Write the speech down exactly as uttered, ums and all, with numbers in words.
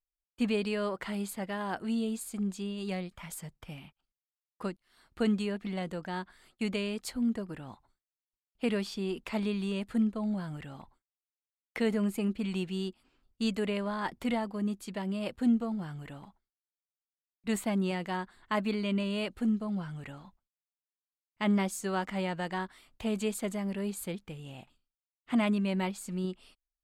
디베리오 가이사가 위에 있은 지 열다섯 해, 곧 본디오 빌라도가 유대의 총독으로, 헤롯이 갈릴리의 분봉왕으로, 그 동생 빌립이 이두레와 드라고니 지방의 분봉왕으로, 루사니아가 아빌레네의 분봉왕으로, 안나스와 가야바가 대제사장으로 있을 때에 하나님의 말씀이